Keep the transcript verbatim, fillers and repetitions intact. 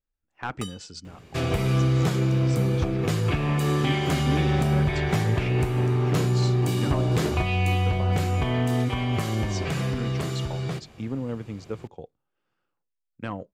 happiness is not always even when everything's difficult. Now,